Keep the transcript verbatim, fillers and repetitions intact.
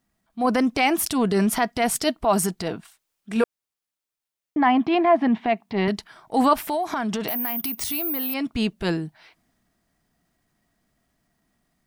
More than ten students had tested positive. COVID nineteen has infected over four hundred ninety-three million people.